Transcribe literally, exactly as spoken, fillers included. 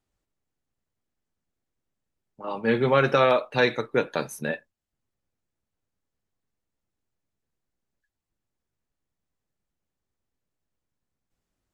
ああ、恵まれた体格やったんですね。